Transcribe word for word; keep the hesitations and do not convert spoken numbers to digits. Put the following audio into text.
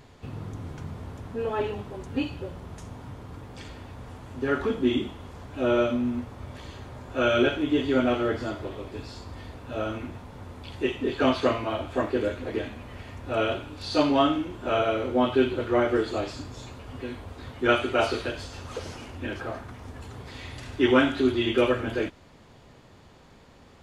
No hay un conflicto. There could be. Um, uh, let me give you another example of this. Um, it, it comes from, uh, from Quebec again. Uh, someone uh, wanted a driver's license. Okay? You have to pass a test in a car. He went to the government